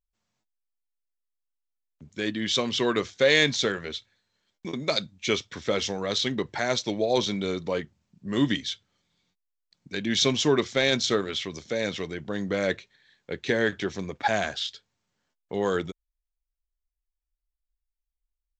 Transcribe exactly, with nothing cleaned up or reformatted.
They do some sort of fan service, not just professional wrestling, but past the walls into like movies. They do some sort of fan service for the fans where they bring back a character from the past or the